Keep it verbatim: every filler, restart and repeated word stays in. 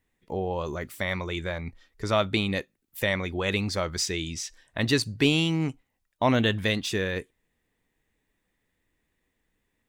or like family than, because I've been at family weddings overseas, and just being on an adventure